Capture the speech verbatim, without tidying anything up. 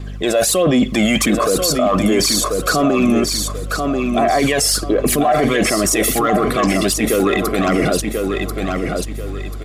is I saw the, the YouTube clips the, of the this clips coming, this coming. I, I guess, for lack of a better term, I say forever coming, just because it's been advertised. Because it's been advertised. Because it's been